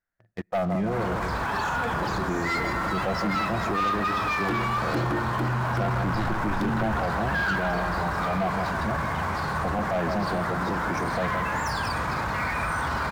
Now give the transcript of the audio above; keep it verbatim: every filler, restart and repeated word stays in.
Et parmi eux, c'est des, de passer du temps sur les réseaux sociaux. Euh, ça a pris beaucoup plus de temps qu'avant dans, dans, dans mon quotidien. Avant, par exemple, on peut dire que je travaille